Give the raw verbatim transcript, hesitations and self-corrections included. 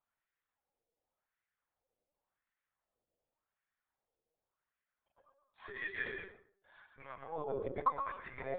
Sí, sí. No, no, típico, así que